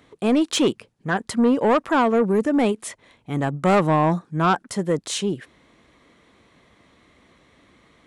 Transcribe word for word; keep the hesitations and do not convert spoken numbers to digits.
Any cheek, not to me or Prowler, we're the mates, and above all, not to the chief.